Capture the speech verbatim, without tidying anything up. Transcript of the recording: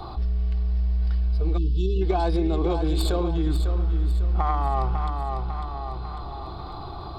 So I'm gonna give you guys in a little bit, show you uh,